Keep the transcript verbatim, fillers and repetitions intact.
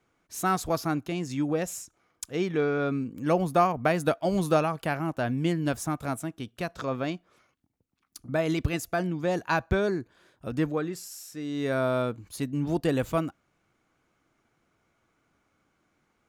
cent soixante-quinze U S. Et le, l'once d'or baisse de onze dollars quarante à mille neuf cent trente-cinq virgule quatre-vingts. Ben, les principales nouvelles, Apple a dévoilé ses, euh, ses nouveaux téléphones